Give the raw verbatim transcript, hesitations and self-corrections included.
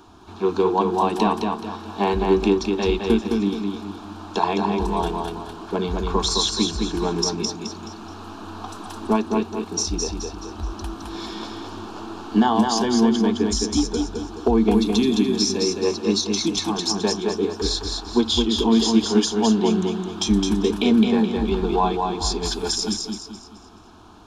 You'll go one Y down, and we'll get a perfectly diagonal line running across the screen if we run this again. Right, right, you can see that. Now, say we want to make that steeper. All we're going to do is say that is two times the value of x, which is obviously corresponding to the m value in the y axis.